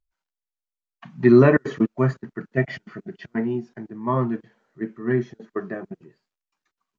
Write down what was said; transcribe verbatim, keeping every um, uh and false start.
The letters requested protection from the Chinese and demanded reparations for damages.